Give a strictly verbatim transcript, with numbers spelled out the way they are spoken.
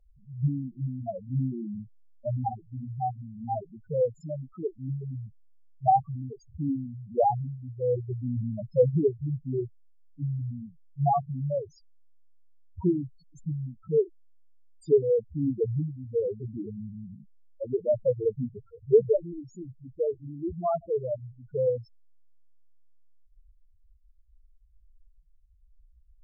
be in that room and like be having like because some couldn't really document to the identity of the being. So here people in Malcolm X proved to be quick to prove the beauty of the being. I get that for the people. This doesn't make sense because the reason why I say that is because